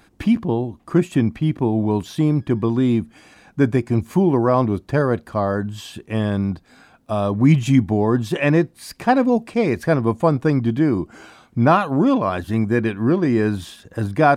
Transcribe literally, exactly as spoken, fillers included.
People, Christian people, will seem to believe that they can fool around with tarot cards and uh, Ouija boards, and it's kind of okay. It's kind of a fun thing to do, not realizing that it really is has got